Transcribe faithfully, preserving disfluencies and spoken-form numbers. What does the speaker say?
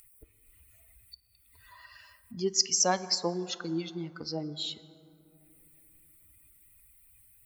Детский садик Солнышко, Нижнее Казанище.